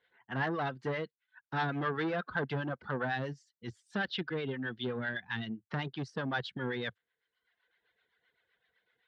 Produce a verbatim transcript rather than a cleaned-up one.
and I loved it. Uh, Maria Cardona Perez is such a great interviewer, and thank you so much, Maria.